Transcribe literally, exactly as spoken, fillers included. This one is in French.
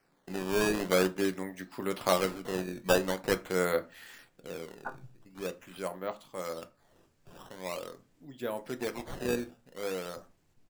Et il va aider donc du coup l'autre à résoudre bah, une enquête euh, euh, il y a plusieurs meurtres euh, euh, où il y a un peu des rituels euh,